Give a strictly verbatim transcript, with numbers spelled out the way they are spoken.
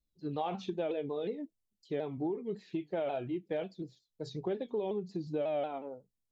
do norte da Alemanha, que é Hamburgo, que fica ali perto, fica cinquenta quilômetros da,